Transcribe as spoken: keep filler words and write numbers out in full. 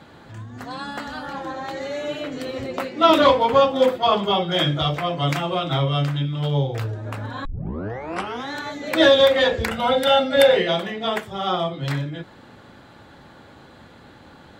Nalo baba kufamba menta famba nabana bamino. Yeleke tinonyane yaninga tsame.